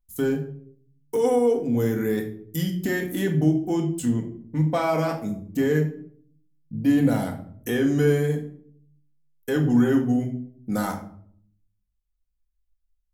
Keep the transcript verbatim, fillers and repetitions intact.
fe. O nwere ike ịbụ otu mpaghara nke dị na-eme egwuregwu na